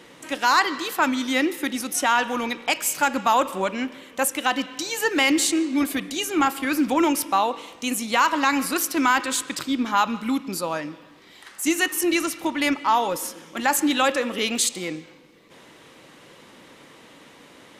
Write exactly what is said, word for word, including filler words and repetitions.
Gerade die Familien, für die Sozialwohnungen extra gebaut wurden, dass gerade diese Menschen nun für diesen mafiösen Wohnungsbau, den sie jahrelang systematisch betrieben haben, bluten sollen. Sie sitzen dieses Problem aus und lassen die Leute im Regen stehen.